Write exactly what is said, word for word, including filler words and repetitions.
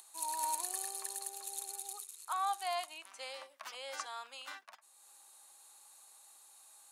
Ou en vérité, mes amis,